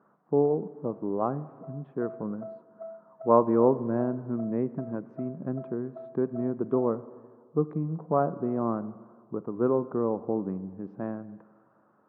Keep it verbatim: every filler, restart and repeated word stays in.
full of life and cheerfulness, while the old man whom Nathan had seen enter stood near the door, looking quietly on, with a little girl holding his hand.